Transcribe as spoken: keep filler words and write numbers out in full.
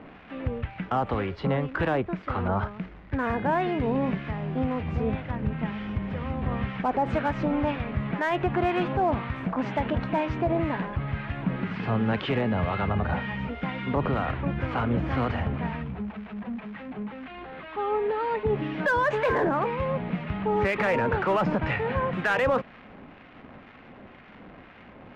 あといちねんくらいかな。長いね、命。私が死んで泣いてくれる人を少しだけ期待してるんだ。そんな綺麗なわがままが僕は寂しそうで。どうしてなの？世界なんか壊したって誰も